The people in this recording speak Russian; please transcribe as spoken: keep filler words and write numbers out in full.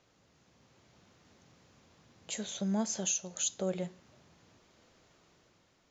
че с ума сошел что ли